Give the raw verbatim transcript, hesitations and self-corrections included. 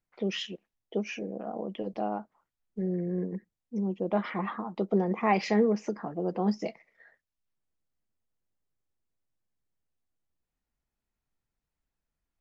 就是就是我觉得，嗯，我觉得还好，就不能太深入思考这个东西。